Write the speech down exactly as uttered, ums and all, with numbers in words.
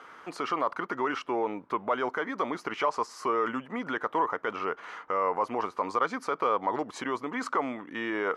Он совершенно открыто говорит, что он болел ковидом и встречался с людьми, для которых, опять же, возможность там заразиться, это могло быть серьезным риском. И